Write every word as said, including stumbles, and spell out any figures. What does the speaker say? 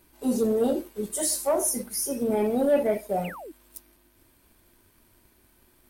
Igenni yettusefḍ seg usigna-nni aberkan.